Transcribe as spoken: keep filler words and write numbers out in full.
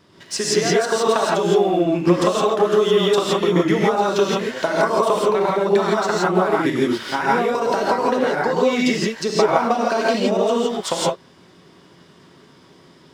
Se Deus faz um protocolo para o dia sobre o dia mais hoje tá com só com o dia mais na marido aí agora tá com o dia de de de bamba cai que moço só